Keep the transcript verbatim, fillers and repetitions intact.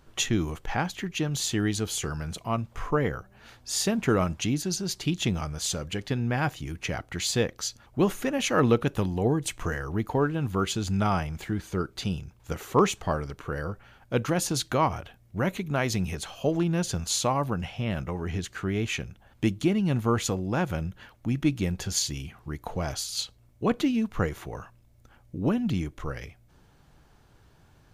two of Pastor Jim's series of sermons on prayer, centered on Jesus' teaching on the subject in Matthew chapter six. We'll finish our look at the Lord's Prayer recorded in verses nine through thirteen. The first part of the prayer addresses God, recognizing His holiness and sovereign hand over His creation. Beginning in verse eleven, we begin to see requests. What do you pray for? When do you pray?